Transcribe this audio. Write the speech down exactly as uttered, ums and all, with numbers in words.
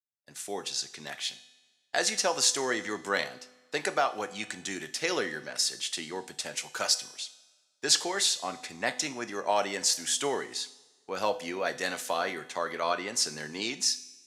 and forges a connection. As you tell the story of your brand, think about what you can do to tailor your message to your potential customers. This course on connecting with your audience through stories will help you identify your target audience and their needs,